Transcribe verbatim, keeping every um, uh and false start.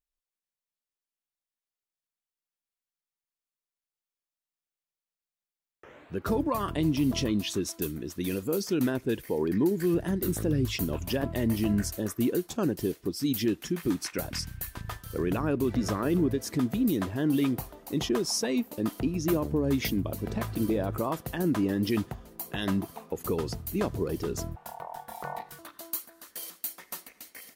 The Cobra engine change system is the universal method for removal and installation of jet engines as the alternative procedure to bootstraps. The reliable design with its convenient handling ensures safe and easy operation by protecting the aircraft and the engine and, of course, the operators.